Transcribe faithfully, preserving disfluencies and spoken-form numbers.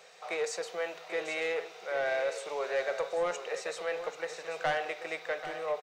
कि असेसमेंट के लिए शुरू हो जाएगा। तो post assessment complete kindly click continue